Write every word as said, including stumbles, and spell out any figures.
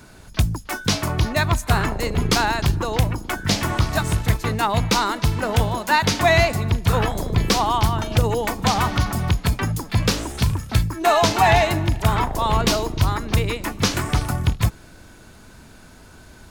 Never standing by the door, just stretching out on the floor. That way don't fall over. No way won't fall over me.